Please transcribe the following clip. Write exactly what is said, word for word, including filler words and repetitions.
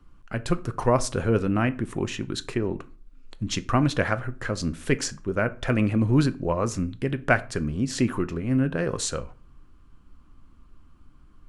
I took the cross to her the night before she was killed, and she promised to have her cousin fix it without telling him whose it was and get it back to me secretly in a day or so.